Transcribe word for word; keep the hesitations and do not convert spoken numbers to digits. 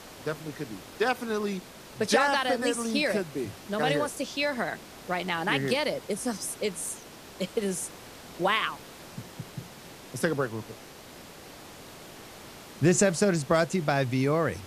Definitely could be. Definitely. But y'all gotta at least hear it. Be. Nobody wants it. to hear her right now, and You're I here. get it. It's a, it's it is wow. Let's take a break real quick. This episode is brought to you by Vuori.